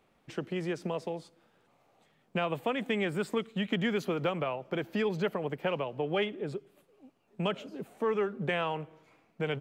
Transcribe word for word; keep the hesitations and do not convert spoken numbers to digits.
trapezius muscles. Now, the funny thing is, this look, you could do this with a dumbbell, but it feels different with a kettlebell. The weight is much further down than a